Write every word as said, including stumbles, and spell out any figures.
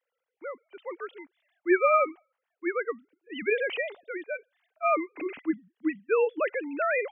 No, just one person. We've, um, we have like a, you've been in there, Shane? So he said, um, we, we built like a nice